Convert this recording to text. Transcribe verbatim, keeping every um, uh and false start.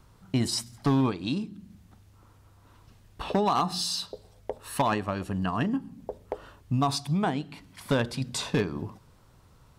is three plus five over nine must make thirty-two.